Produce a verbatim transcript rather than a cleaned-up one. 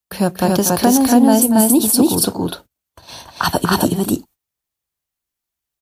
Körper. Körper. Das, das können, können sie meistens nicht so gut. So gut. Aber über, Aber die, über die